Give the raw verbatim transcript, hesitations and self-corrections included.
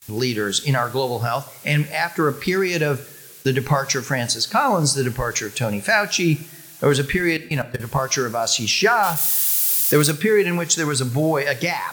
leaders in our global health. And after a period of the departure of Francis Collins, the departure of Tony Fauci, there was a period, you know, the departure of Ashish Jha, there was a period in which there was a void, a gap